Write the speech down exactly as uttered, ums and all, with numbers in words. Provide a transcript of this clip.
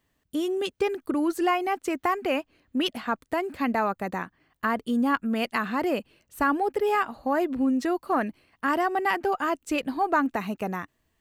ᱤᱧ ᱢᱤᱫᱴᱟᱝ cruise liner ᱪᱮᱛᱟᱱ ᱨᱮ ᱢᱤᱫ ᱦᱟᱯᱛᱟᱧ ᱠᱷᱟᱸᱰᱟᱣ ᱟᱠᱟᱫᱟ ᱟᱨ ᱤᱧᱟᱹᱜ ᱢᱮᱫᱦᱟ ᱨᱮ ᱥᱟᱹᱢᱩᱫ ᱨᱮᱭᱟᱜ ᱦᱚᱭ ᱵᱷᱩᱸᱡᱟᱹᱣ ᱠᱷᱚᱱ ᱟᱨᱟᱢᱟᱱᱟᱜ ᱫᱚ ᱟᱨ ᱪᱮᱫ ᱦᱚᱸ ᱵᱟᱝ ᱛᱟᱦᱮᱸ ᱠᱟᱱᱟ ᱾